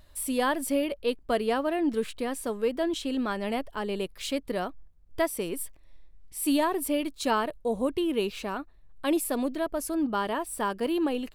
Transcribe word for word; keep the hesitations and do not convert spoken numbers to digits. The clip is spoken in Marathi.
सीआरझेड एक पर्यावरणदृष्ट्या संवेदनशील मानण्यात आलेले क्षेत्र तसेच सीआरझेड चार ओहोटी रेषा आणि समुद्रापासून बारा सागरी मैल